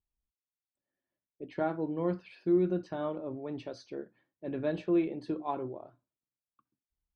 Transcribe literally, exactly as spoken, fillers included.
It traveled north through the town of Winchester and eventually into Ottawa.